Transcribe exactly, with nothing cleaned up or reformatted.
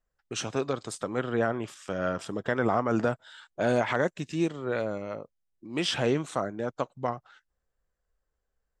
مش هتقدر تستمر يعني في في مكان العمل ده. آه، حاجات كتير آه، مش هينفع انها تقبع